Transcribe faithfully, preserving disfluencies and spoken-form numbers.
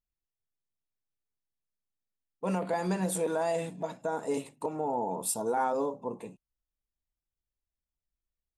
Bueno, acá en Venezuela es bastante, es como salado porque